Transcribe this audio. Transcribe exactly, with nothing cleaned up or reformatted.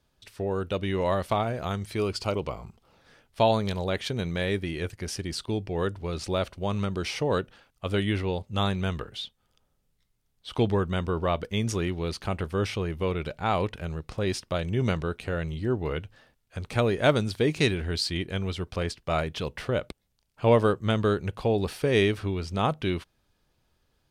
For W R F I, I'm Felix Teitelbaum. Following an election in May, the Ithaca City School Board was left one member short of their usual nine members. School Board member Rob Ainsley was controversially voted out and replaced by new member Karen Yearwood, and Kelly Evans vacated her seat and was replaced by Jill Tripp. However, member Nicole Lefebvre, who was not due